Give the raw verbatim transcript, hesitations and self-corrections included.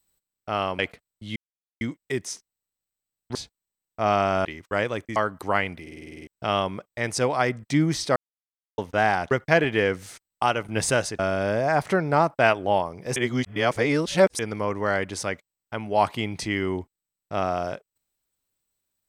Um, like you, you, it's uh, right. Like these are grindy. Um, and so I do start that repetitive out of necessity. Uh, after not that long, in the mode where I just like I'm walking to, uh,